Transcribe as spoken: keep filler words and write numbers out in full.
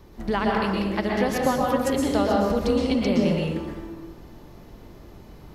Black Ink at a press conference in two thousand fourteen in Delhi.